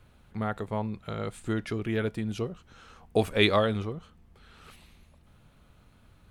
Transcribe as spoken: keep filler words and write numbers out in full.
maken van uh, virtual reality in de zorg. Of A R in de zorg.